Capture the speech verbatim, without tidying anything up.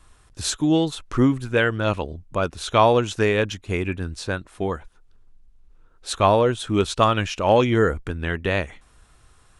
The schools proved their mettle by the scholars they educated and sent forth, scholars who astonished all Europe in their day.